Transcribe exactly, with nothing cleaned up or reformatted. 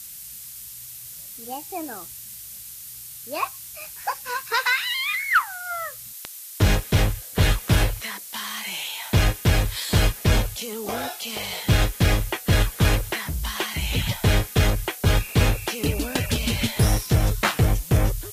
Yes or no? Yes? That body, work it, work it. That body, work it, work it.